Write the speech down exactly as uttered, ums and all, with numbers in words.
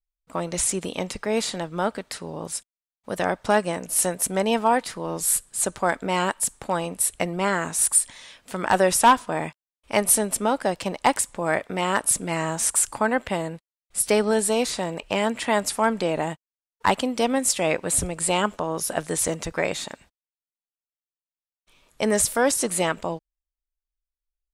going to see the integration of Mocha tools with our plugins, since many of our tools support mats, points, and masks from other software, and since Mocha can export mats, masks, corner pin, stabilization, and transform data, I can demonstrate with some examples of this integration. In this first example,